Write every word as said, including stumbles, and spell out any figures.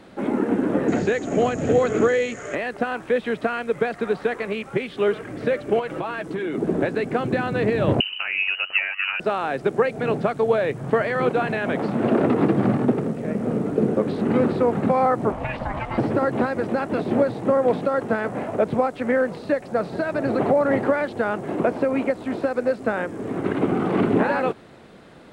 six point four three. Anton Fisher's time, the best of the second heat. Pichler's six point five two. As they come down the hill. Eyes. The brakeman will tuck away for aerodynamics. Okay. Looks good so far. For start time is not the Swiss normal start time. Let's watch him here in six. Now seven is the corner he crashed on. Let's see if he gets through seven this time.